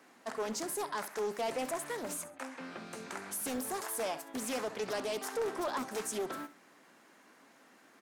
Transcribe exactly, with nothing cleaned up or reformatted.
Закончился, а втулка опять осталась. Сенсация! Зева предлагает втулку Aquatube.